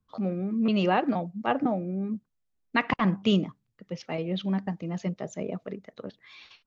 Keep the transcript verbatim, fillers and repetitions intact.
como un minibar, no, un bar, no, un, una cantina, que pues para ellos es una cantina sentarse ahí afuera y todo eso.